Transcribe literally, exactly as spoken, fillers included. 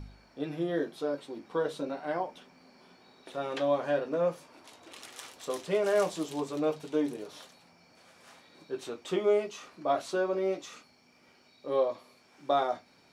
In here it's actually pressing out. That's how I know I had enough. So ten ounces was enough to do this. It's a two inch by seven inch uh, by